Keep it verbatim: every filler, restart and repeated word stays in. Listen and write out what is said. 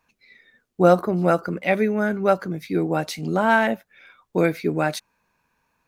Welcome, welcome, everyone. Welcome if you are watching live or if you're watching